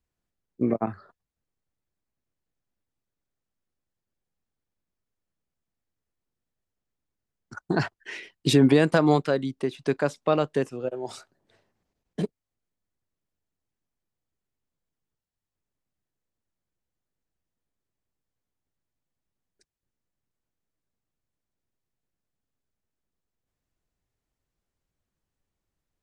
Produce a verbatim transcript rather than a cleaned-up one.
বাহ! J'aime bien ta mentalité. Tu te casses pas la tête vraiment.